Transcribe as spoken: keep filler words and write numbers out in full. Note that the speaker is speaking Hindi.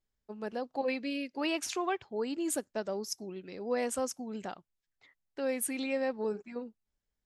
मतलब कोई भी कोई एक्सट्रोवर्ट हो ही नहीं सकता था उस स्कूल में, वो ऐसा स्कूल था। तो इसीलिए मैं बोलती हूँ।